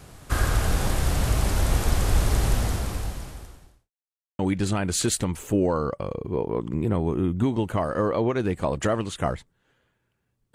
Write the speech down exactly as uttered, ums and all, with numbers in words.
We designed a system for, uh, you know, Google car, or, or what do they call it, driverless cars.